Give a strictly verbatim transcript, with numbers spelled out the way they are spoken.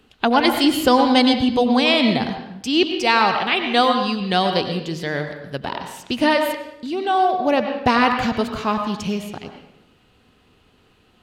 I want to see so many people win deep down. And I know you know that you deserve the best because you know what a bad cup of coffee tastes like.